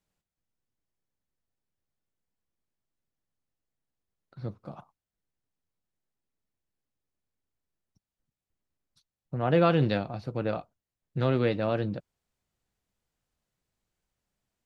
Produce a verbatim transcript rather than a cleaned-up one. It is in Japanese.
そっか。そのあれがあるんだよ、あそこでは。ノルウェーではあるんだよ。